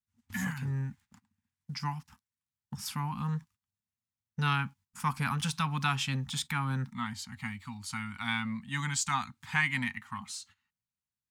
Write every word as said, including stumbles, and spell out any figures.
fucking drop or throw at them. No, fuck it. I'm just double dashing. Just going. Nice. Okay, cool. So um, you're going to start pegging it across.